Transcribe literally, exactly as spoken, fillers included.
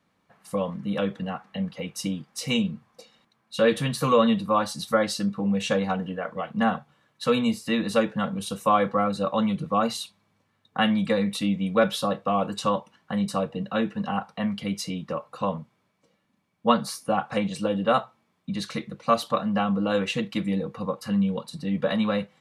from the OpenApp M K T team. So to install it on your device, it's very simple, and we'll show you how to do that right now. So all you need to do is open up your Safari browser on your device, and you go to the website bar at the top and you type in open app m k t dot com. Once that page is loaded up, you just click the plus button down below. It should give you a little pop-up telling you what to do, but anyway,